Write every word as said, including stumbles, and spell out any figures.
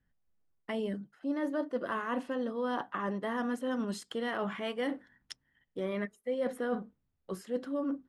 ايوه، في ناس بقى بتبقى عارفة اللي هو عندها مثلا مشكلة او حاجة يعني نفسية بسبب أسرتهم،